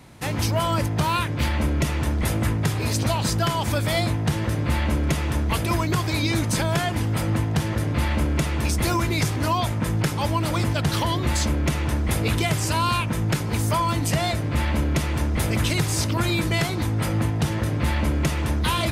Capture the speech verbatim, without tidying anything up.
And drive back. He's lost half of it. I'll do another U-turn. He's doing his nut. I want to hit the cunt. He gets out. He finds it. The kid's screaming.